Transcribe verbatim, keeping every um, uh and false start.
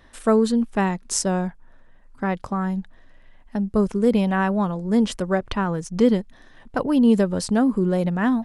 Frozen fact, sir, cried Klein. And both Liddy and I want to lynch the reptile as did it, but we neither of us know who laid him out.